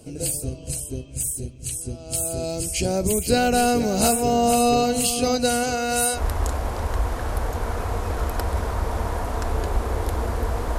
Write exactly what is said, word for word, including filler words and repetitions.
کبوترم هوایی شدم